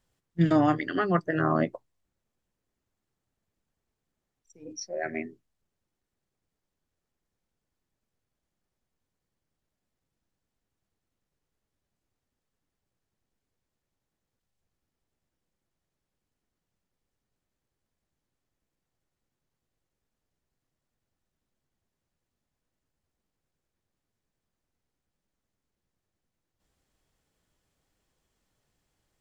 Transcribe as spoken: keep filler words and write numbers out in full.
No, a mí no me han ordenado eco. Sí, solamente.